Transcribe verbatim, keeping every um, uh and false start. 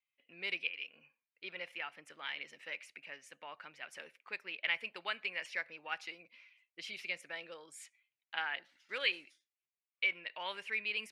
mitigating, even if the offensive line isn't fixed, because the ball comes out so quickly. And I think the one thing that struck me watching the Chiefs against the Bengals, uh, really in all the three meetings